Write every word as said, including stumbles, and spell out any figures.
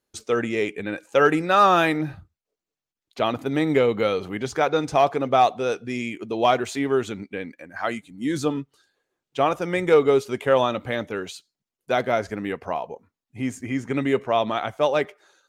thirty-eight. And then at thirty-nine, Jonathan Mingo goes. We just got done talking about the the the wide receivers and, and, and how you can use them. Jonathan Mingo goes to the Carolina Panthers. That guy's going to be a problem. He's he's going to be a problem. I, I felt like